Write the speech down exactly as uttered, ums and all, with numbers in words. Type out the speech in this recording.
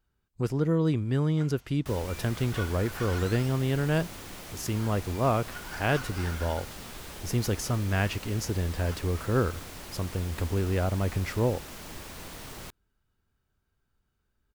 With literally millions of people attempting to write for a living on the internet, it seemed like luck had to be involved. It seems like some magic incident had to occur, something completely out of my control.